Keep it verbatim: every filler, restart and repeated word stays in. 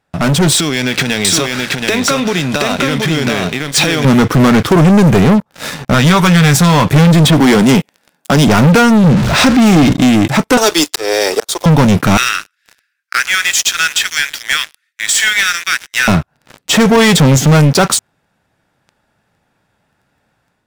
안철수 의원을 겨냥해서 땡깡 부린다 이런 표현을 사용하며 불만을 토로했는데요. 아, 이와 관련해서 배현진 최고위원이 아니 양당 합의, 이 합당 합의 때 약속한 거니까 안 의원이 추천한 최고위원 두 명 수용해야 하는 거 아니냐. 최고위 정수만 짝수